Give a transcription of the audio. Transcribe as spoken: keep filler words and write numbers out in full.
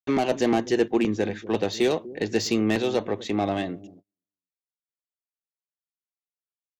L'emmagatzematge de purins de l'explotació és de cinc mesos aproximadament.